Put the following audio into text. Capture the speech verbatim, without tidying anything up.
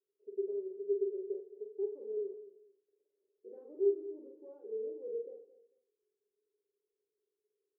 C'était pas un épisode de podcast pour ça quand même. Et bien regarde autour de toi le nombre de personnes